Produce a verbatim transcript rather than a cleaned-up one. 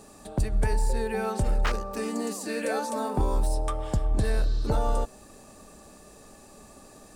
Тебе серьезно, хоть ты не серьезно вовсе. Нет, но